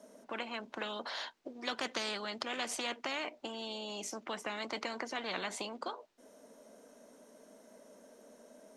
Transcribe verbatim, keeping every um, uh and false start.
Por ejemplo, lo que te digo, entro a las siete y supuestamente tengo que salir a las cinco.